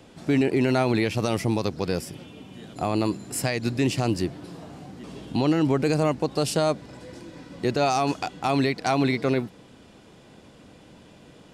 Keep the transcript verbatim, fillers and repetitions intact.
Union Awami লীগের সাধারণ সম্পাদক পদে আছি। আমার নাম সাইদুদ্দিন সঞ্জীব। মনোনয়ন বোর্ডের কাছে আমার প্রত্যাশা, যেহেতু আওয়ামী লীগ আওয়ামী লীগ একটা অনেক